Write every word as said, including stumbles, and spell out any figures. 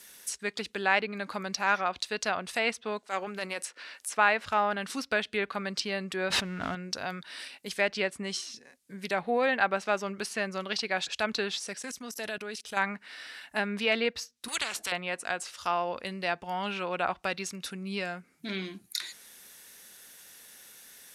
wirklich beleidigende Kommentare auf Twitter und Facebook, warum denn jetzt zwei Frauen ein Fußballspiel kommentieren dürfen. Und ähm, ich werde die jetzt nicht wiederholen, aber es war so ein bisschen so ein richtiger Stammtisch-Sexismus, der da durchklang. Ähm, wie erlebst du das denn jetzt als Frau in der Branche oder auch bei diesem Turnier? Hm.